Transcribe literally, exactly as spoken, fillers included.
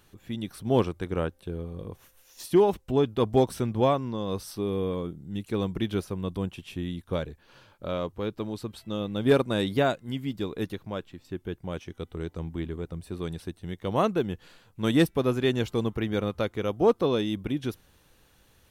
Феникс может играть э, все, вплоть до Box and One с э, Микелом Бриджесом на Дончиче и Карри. Э, поэтому, собственно, наверное, я не видел этих матчей, все пять матчей, которые там были в этом сезоне с этими командами, но есть подозрение, что оно примерно так и работало, и Бриджес